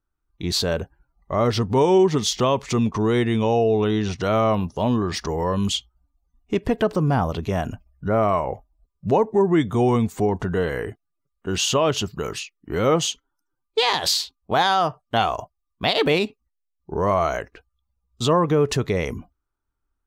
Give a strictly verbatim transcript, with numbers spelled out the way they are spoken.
he said. "I suppose it stops them creating all these damn thunderstorms." He picked up the mallet again. "Now, what were we going for today? Decisiveness, yes?" "Yes. Well, no. Maybe." "Right." Zargo took aim.